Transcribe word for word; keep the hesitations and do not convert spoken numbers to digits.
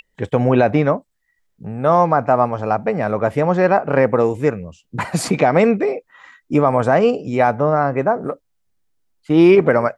que esto es muy latino, no matábamos a la peña, lo que hacíamos era reproducirnos. Básicamente íbamos ahí y a toda, ¿qué tal? Sí, pero